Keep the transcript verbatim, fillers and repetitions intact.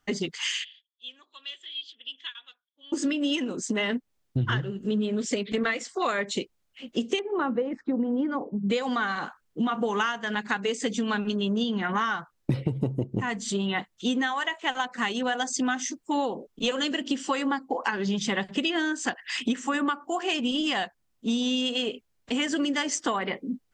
E no começo a gente brincava com os meninos, né? Uhum. Claro, o menino sempre mais forte. E teve uma vez que o menino deu uma, uma bolada na cabeça de uma menininha lá, tadinha. E na hora que ela caiu, ela se machucou. E eu lembro que foi uma... A gente era criança, e foi uma correria. E, resumindo a história,